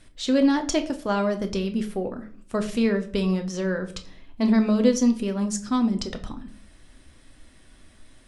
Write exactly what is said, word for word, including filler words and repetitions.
She would not take a flower the day before, for fear of being observed, and her motives and feelings commented upon.